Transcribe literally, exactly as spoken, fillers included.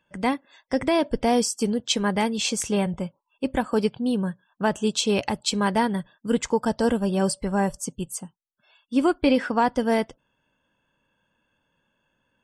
Тогда, когда я пытаюсь стянуть чемоданище с ленты, и проходит мимо, в отличие от чемодана, в ручку которого я успеваю вцепиться. Его перехватывает